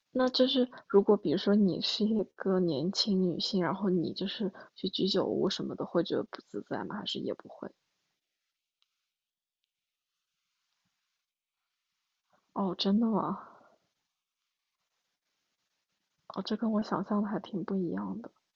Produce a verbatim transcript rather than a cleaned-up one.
那就是如果比如说你是一个年轻女性，然后你就是去居酒屋什么的，会觉得不自在吗？还是也不会？哦，真的吗？哦，这跟我想象的还挺不一样的。